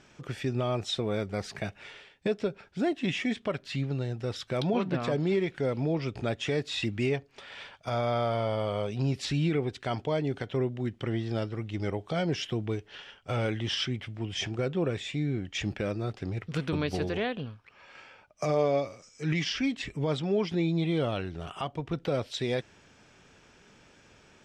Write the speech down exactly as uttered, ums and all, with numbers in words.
финансовая доска. Это, знаете, еще и спортивная доска. Может О, быть, да. Америка может начать себе а, инициировать кампанию, которая будет проведена другими руками, чтобы а, лишить в будущем году Россию чемпионата мира по футболу. Вы думаете, это реально? А, лишить, возможно, и нереально, а попытаться и